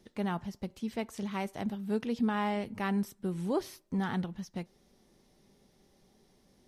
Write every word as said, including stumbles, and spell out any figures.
genau, Perspektivwechsel heißt einfach wirklich mal ganz bewusst eine andere Perspektive